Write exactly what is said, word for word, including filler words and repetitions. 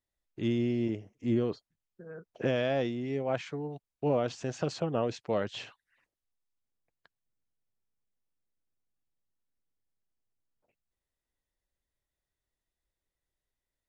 E, e eu, é, e eu acho, pô, eu acho sensacional o esporte.